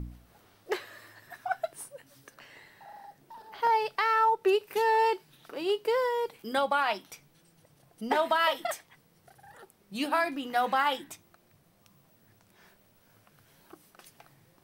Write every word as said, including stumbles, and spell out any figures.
Hey, ow, be good. Be good. No bite. No bite. You heard me, no bite.